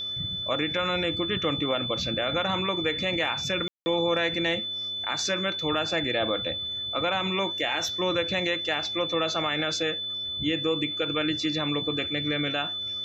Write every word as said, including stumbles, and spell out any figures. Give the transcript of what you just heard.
और return on equity इक्कीस percent है। अगर हम लोग देखेंगे एसेट में ग्रो हो रहा है कि नहीं, एसेट में थोड़ा सा गिरावट है। अगर हम लोग कैश फ्लो देखेंगे, कैश फ्लो थोड़ा सा माइनस है। ये दो दिक्कत वाली चीज़ हम लोग को देखने के लिए मिला।